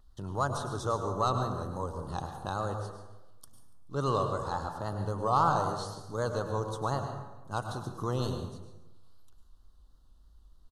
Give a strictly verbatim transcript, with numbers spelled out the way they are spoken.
And once it was overwhelmingly more than half. Now it's little over half. And the rise, where the votes went, not to the Greens,